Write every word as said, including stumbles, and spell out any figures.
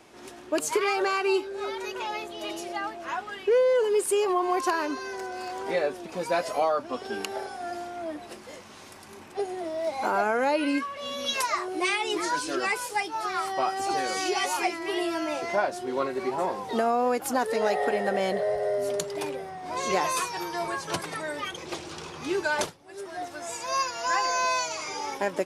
What's today, Maddie? Woo, let me see him one more time. Yeah, it's because that's our booking. Alrighty. Maddie's just like spots too. Just like putting them in. Because we wanted to be home. No, it's nothing like putting them in. Yes. I don't know which ones were you guys. Which ones was better? I have the